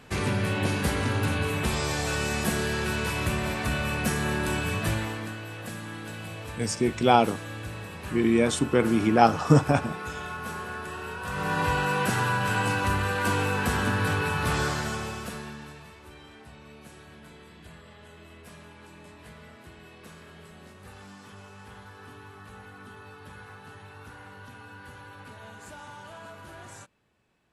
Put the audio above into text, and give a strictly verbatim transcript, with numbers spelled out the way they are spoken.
Es que claro, vivía súper vigilado.